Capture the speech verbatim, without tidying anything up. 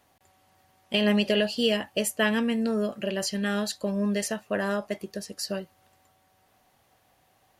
En la mitología están a menudo relacionados con un desaforado apetito sexual.